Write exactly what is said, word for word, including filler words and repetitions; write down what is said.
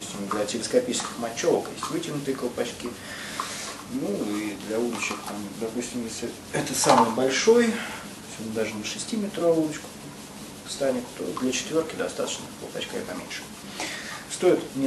Для телескопических мочевок есть вытянутые колпачки. Ну и для удочек, там, допустим, если это самый большой, если он даже на шестиметровую удочку станет, то для четверки достаточно колпачка и поменьше. Стоит